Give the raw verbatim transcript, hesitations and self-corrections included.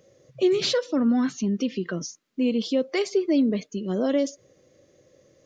En ella formó a científicos, dirigió tesis de investigadores